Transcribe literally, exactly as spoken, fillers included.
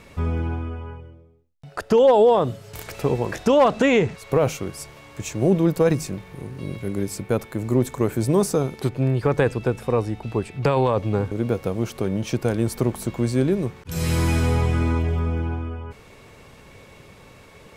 Кто он? Кто он? Кто ты? Спрашивается. Почему удовлетворительно? Как говорится, пяткой в грудь, кровь из носа. Тут не хватает вот этой фразы Якубович. Да ладно. Ребята, а вы что, не читали инструкцию к вазелину?